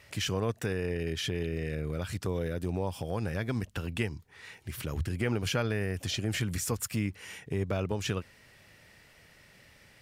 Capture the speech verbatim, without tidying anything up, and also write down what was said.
כישרונות שהוא הלך איתו עד יומו האחרון, היה גם מתרגם נפלא. הוא תרגם למשל את השירים של ויסוצקי באלבום של